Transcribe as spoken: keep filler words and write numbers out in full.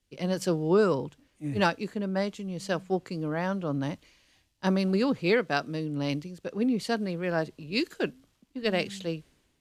and it's a world. Yeah. You know, you can imagine yourself walking around on that. I mean, we all hear about moon landings, but when you suddenly realise you could, you could actually